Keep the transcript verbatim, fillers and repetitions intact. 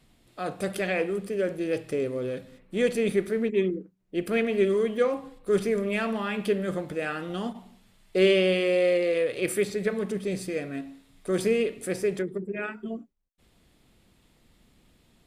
Attaccherei l'utile al dilettevole. Io ti dico i primi di, i primi di luglio, così uniamo anche il mio compleanno e, e festeggiamo tutti insieme. Così festeggio il compleanno.